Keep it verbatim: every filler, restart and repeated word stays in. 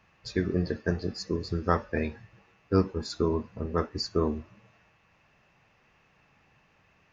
Two independent schools in Rugby: Hillbrow School and Rugby School.